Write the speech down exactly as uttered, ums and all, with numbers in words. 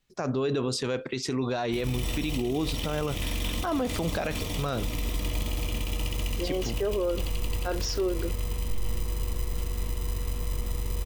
tá doida, você vai pra esse lugar aí, é muito perigoso. Então ela, ah, mas foi um cara que, mano... Gente, tipo... que horror, absurdo.